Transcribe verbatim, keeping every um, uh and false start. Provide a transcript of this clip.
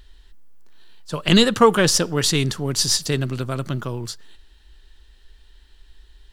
So any of the progress that we're seeing towards the Sustainable Development Goals